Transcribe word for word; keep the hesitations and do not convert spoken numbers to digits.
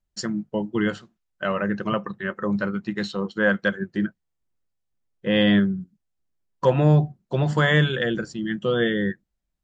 Es un poco curioso, ahora que tengo la oportunidad de preguntarte a ti que sos de, de Argentina. Eh, ¿cómo, cómo fue el, el recibimiento de,